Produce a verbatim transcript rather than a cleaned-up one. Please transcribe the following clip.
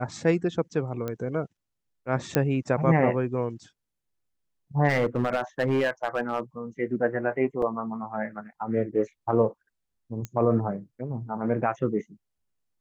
রাজশাহীতে সবচেয়ে ভালো হয়, তাই না? রাজশাহী, হ্যাঁ, চাঁপাবনগর। হ্যাঁ, তোমার রাজশাহী আর চাঁপাইনবাবগঞ্জ এই দুটা জেলাতেই তো আমার মনে হয় মানে আমের বেশ ভালো মানে ফলন হয়, তাই না? আর আমের গাছও বেশি।